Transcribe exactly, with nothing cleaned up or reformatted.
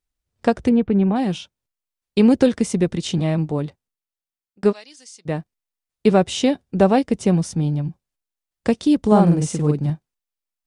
Как ты не понимаешь? И мы только себе причиняем боль. Говори за себя. И вообще, давай-ка тему сменим. Какие планы на сегодня?